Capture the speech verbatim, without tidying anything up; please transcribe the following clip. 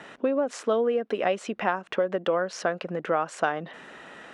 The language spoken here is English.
We went slowly up the icy path toward the door sunk in the draw sign.